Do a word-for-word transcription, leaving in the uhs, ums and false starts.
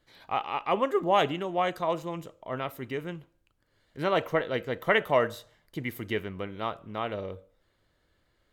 I I wonder why. Do you know why college loans are not forgiven? It's not like credit like like credit cards can be forgiven, but not not a